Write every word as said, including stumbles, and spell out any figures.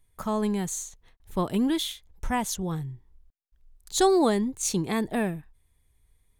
calling us. For English, press one. 中文请按二。